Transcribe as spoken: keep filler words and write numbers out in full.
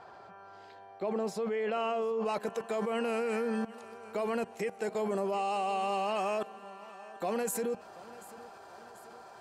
कवन सवेला वक्त कवन कवन थित कवन वार कवन सिर